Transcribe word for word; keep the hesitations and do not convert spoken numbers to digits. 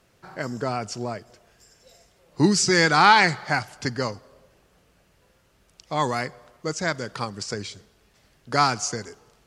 I am God's light. Who said I have to go? All right, let's have that conversation. God said it.